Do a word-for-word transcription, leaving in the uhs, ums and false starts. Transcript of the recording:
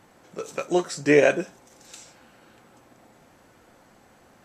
that, that looks dead.